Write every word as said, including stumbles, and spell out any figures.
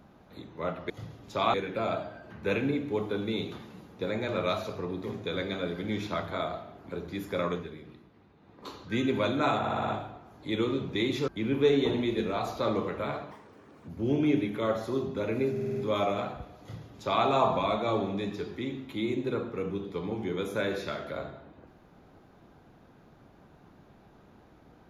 వాటి పేరిట ధరణి పోర్టల్ ని తెలంగాణ రాష్ట్ర ప్రభుత్వం తెలంగాణ రెవెన్యూ శాఖ మరి తీసుకురావడం జరిగింది. దీనివల్ల ఈరోజు దేశం ఇరవై ఎనిమిది రాష్ట్రాల్లో పట భూమి రికార్డ్స్ ధరణి ద్వారా చాలా బాగా ఉందని చెప్పి కేంద్ర ప్రభుత్వము వ్యవసాయ శాఖ